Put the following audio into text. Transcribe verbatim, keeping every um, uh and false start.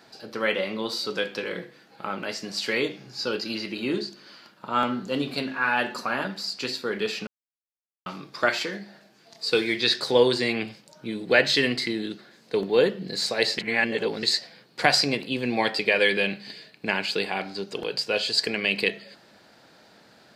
at the right angles so that they're um, nice and straight, so it's easy to use. Um, then you can add clamps just for additional um, pressure. So you're just closing, you wedged it into the wood, the slice of your hand, and just pressing it even more together than naturally happens with the wood. So that's just going to make it